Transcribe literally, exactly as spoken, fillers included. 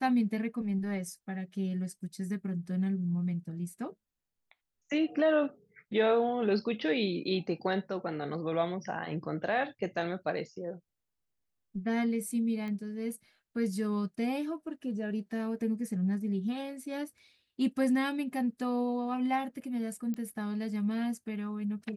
también te recomiendo eso para que lo escuches de pronto en algún momento, ¿listo? Sí, claro. Yo lo escucho y, y te cuento cuando nos volvamos a encontrar qué tal me pareció. Dale, sí, mira, entonces, pues yo te dejo porque ya ahorita tengo que hacer unas diligencias y pues nada, me encantó hablarte, que me hayas contestado las llamadas, pero bueno, que